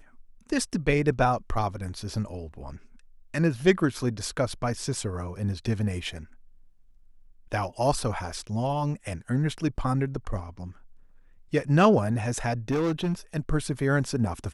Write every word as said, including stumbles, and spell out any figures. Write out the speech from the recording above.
This debate about providence is an old one, and is vigorously discussed by Cicero in his Divination. Thou also hast long and earnestly pondered the problem, yet no one has had diligence and perseverance enough to